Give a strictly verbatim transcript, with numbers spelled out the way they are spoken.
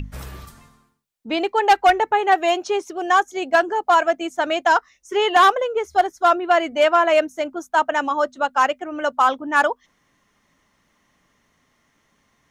వినుకొండ కొండపైన వేంచేసి ఉన్న శ్రీ గంగా పార్వతి సమేత శ్రీ రామలింగేశ్వర స్వామి వారి దేవాలయం శంకుస్థాపన మహోత్సవ కార్యక్రమంలో పాల్గొన్నారు.